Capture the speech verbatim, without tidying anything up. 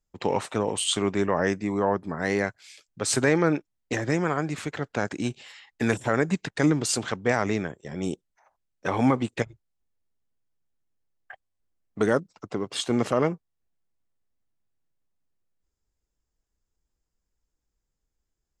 وتقف كده وقص له ديله عادي ويقعد معايا. بس دايما، يعني دايما عندي فكرة بتاعت ايه، ان الحيوانات دي بتتكلم بس مخبية علينا يعني. هما بيتكلموا. بجد تبقى بتشتمنا فعلا.